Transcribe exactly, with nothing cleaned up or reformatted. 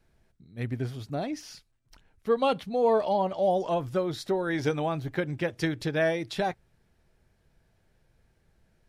maybe this was nice. For much more on all of those stories and the ones we couldn't get to today, check